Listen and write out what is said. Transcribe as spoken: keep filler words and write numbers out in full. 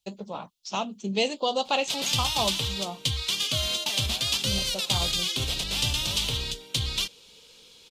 lá, sabe? De vez em quando aparecem uns famosos, ó. Nessa casa.